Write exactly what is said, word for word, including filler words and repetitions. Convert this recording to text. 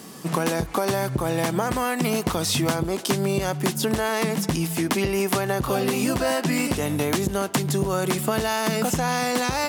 Collect, collect, collect my money, cause you are making me happy tonight. If you believe when I call you baby, then there is nothing to worry for life. Cause I like